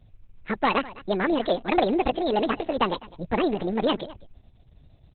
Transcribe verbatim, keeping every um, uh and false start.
அப்பாடா, என் மாமியாருக்கு உடம்புல எந்த பிரச்சனையும் இல்லைன்னு டாக்டர் சொல்லிட்டாங்க. இப்பதான் எனக்கு நிம்மதியா இருக்கு.